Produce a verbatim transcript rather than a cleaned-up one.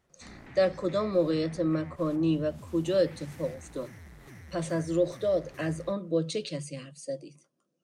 در کدام موقعیت مکانی و کجا اتفاق افتاد؟ پس از رخ داد از آن با چه کسی حرف زدید؟